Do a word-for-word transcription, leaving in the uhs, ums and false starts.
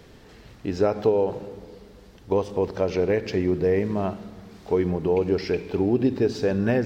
I zato Gospod kaže, reče Judejima koji mu dođoše, trudite se ne